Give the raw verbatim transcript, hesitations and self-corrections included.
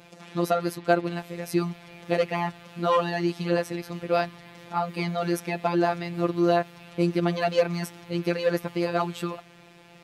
No salve su cargo en la Federación. Gareca no volverá a dirigir a la selección peruana, aunque no les quepa la menor duda en que mañana viernes, en que arriba el estratega gaucho